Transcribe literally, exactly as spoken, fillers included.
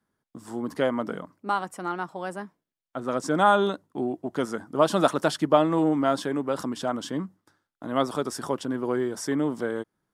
והוא מתקיים עד היום. מה הרציונל מאחורי זה? אז הרציונל הוא, הוא כזה. דבר ראשון, זו החלטה שקיבלנו מאז שהיינו בערך חמישה אנשים. אני ממש זוכר את השיחות שאני ורועי עשינו,